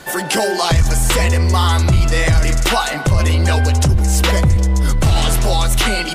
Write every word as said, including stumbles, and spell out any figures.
Every goal I ever set in mind, me, they already plotting, but they know what to expect. Pause, pause, candy.